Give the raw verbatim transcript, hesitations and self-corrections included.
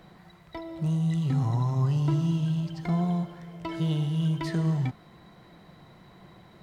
你有一种一种